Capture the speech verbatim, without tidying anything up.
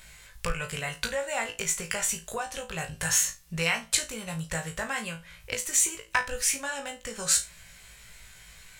por lo que la altura real es de casi cuatro plantas. De ancho tiene la mitad de tamaño, es decir, aproximadamente dos.